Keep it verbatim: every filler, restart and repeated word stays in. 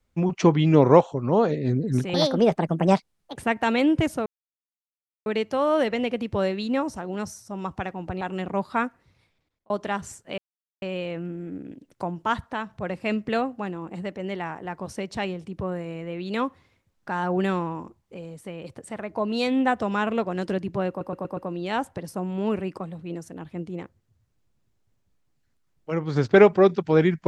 mucho vino rojo, ¿no? En, en sí. las comidas para acompañar. Exactamente, sobre, sobre todo depende de qué tipo de vinos. Algunos son más para acompañar carne roja, otras eh, eh, con pasta, por ejemplo. Bueno, es depende la, la cosecha y el tipo de, de vino. Cada uno eh, se, se recomienda tomarlo con otro tipo de co- co- co- comidas, pero son muy ricos los vinos en Argentina. Bueno, pues espero pronto poder ir